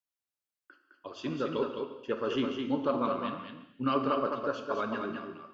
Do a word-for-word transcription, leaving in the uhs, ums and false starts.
Al cim de tot s'hi afegí, molt tardanament, una altra petita espadanya llarga.